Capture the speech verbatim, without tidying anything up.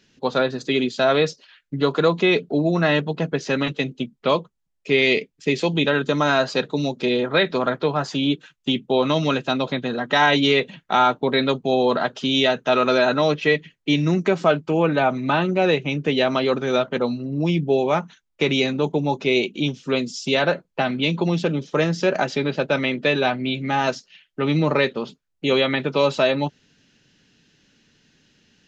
cosas de ese estilo. Y sabes, yo creo que hubo una época, especialmente en TikTok, que se hizo viral el tema de hacer como que retos, retos así, tipo, no molestando gente en la calle, ah, corriendo por aquí a tal hora de la noche, y nunca faltó la manga de gente ya mayor de edad, pero muy boba, queriendo como que influenciar también como hizo el influencer, haciendo exactamente las mismas, los mismos retos. Y obviamente todos sabemos